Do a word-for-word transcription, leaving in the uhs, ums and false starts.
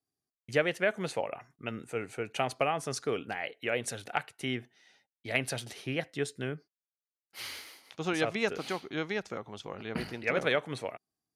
Jag vet vad jag kommer svara, men för, för transparensens skull, nej, jag är inte särskilt aktiv. Jag är inte särskilt het just nu. Så jag, att, vet att jag, jag vet vad jag kommer svara, eller jag vet inte. Jag vet vad jag kommer svara.